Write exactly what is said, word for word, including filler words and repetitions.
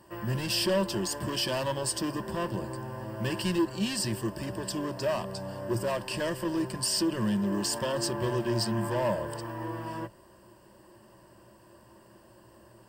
Many shelters push animals to the public, making it easy for people to adopt without carefully considering the responsibilities involved.